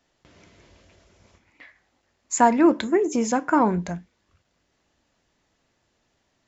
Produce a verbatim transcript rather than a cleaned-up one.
салют выйди из аккаунта